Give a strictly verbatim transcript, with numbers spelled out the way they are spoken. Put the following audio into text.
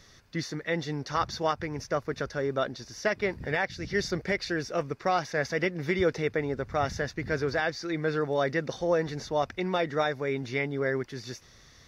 do some engine top swapping and stuff, which I'll tell you about in just a second. And actually, here's some pictures of the process. I didn't videotape any of the process because it was absolutely miserable. I did the whole engine swap in my driveway in January, which is just